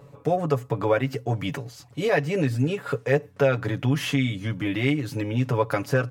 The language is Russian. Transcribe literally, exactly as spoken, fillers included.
поводов поговорить о Битлз. И один из них — это грядущий юбилей знаменитого концерта